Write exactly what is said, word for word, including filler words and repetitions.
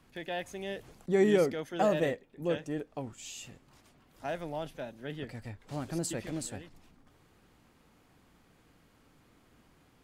pickaxing it. Yo, yo, yo. Go for the elevate. Edit, okay? Look, dude. Oh, shit. I have a launch pad right here. Okay, okay. Hold on. Come this way. Come this way.